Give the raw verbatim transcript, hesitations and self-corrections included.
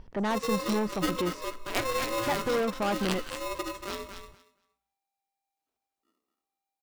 Then add some small sausages. Let boil five minutes.